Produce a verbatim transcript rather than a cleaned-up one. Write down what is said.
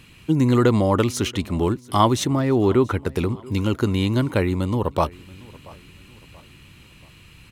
നിങ്ങളുടെ മോഡൽ സൃഷ്ടിക്കുമ്പോൾ ആവശ്യമായ ഓരോ ഘട്ടത്തിലും നിങ്ങൾക്ക് നീങ്ങാൻ കഴിയുമെന്ന് ഉറപ്പാക്കുക.